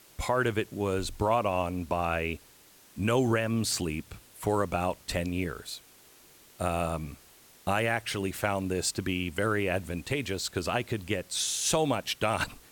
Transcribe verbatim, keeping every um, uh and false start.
part of it was brought on by no R E M sleep for about ten years. Um, I actually found this to be very advantageous because I could get so much done